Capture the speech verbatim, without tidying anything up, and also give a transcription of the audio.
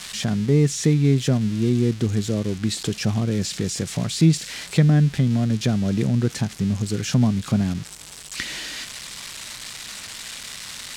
شنبه سوم ژانویه دو هزار و بیست و چهار اسپیس فارسی است که من پیمان جمالی اون رو تقدیم حضور شما می کنم.